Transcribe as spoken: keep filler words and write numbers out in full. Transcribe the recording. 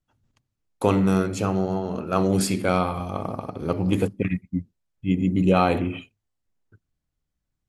con, eh, diciamo, la musica, la pubblicazione di, di, di Billie Eilish.